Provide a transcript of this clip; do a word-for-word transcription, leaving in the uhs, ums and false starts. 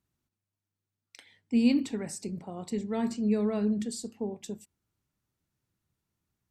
The interesting part is writing your own to support a